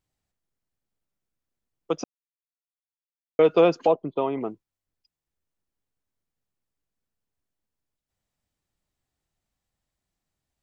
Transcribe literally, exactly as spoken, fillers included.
Pode ser. Eu tô resposta então, hein, mano.